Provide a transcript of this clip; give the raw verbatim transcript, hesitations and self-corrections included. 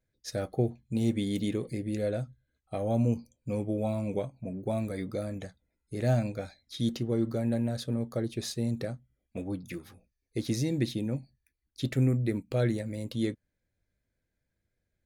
ssaako n'ebiyiriro ebirala awamu n'obuwangwa mu ggwanga Uganda era nga kiyitibwa Uganda National Cultural Center mu bujjuvu. Ekizimbe kino kitunudde mu Paaliyamenti ye